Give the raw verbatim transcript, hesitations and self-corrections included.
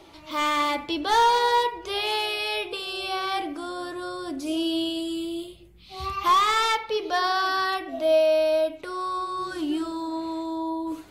Happy birthday, dear Guruji. Happy birthday to you.